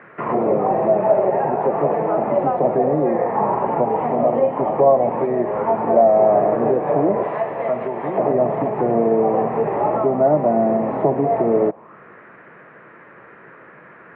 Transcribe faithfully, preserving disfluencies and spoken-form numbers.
Surtout qu'ils sont bénis et donc ce soir on fait l'ouverture et ensuite euh, demain ben, sans doute euh,